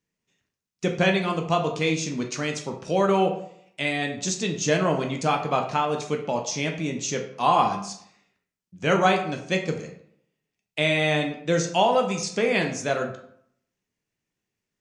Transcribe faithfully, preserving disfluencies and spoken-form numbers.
Depending on the publication with transfer portal and just in general, when you talk about college football championship odds, they're right in the thick of it. And there's all of these fans that are